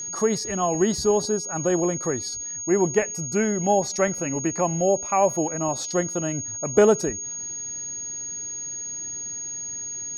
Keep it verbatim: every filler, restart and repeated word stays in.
Increase in our resources and they will increase. We will get to do more strengthening. We'll become more powerful in our strengthening ability.